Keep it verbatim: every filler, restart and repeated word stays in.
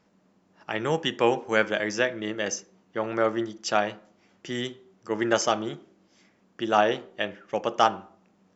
I know people who have the exact name as Yong Melvin Yik Chye P Govindasamy Pillai and Robert Tan